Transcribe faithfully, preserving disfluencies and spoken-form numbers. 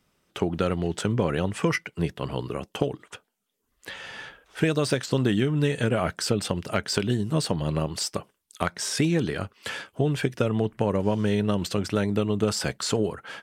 tog däremot sin början först nittonhundratolv. Fredag sextonde juni är det Axel samt Axelina som har namnsdag. Axelia, hon fick däremot bara vara med i namnsdagslängden under sex år,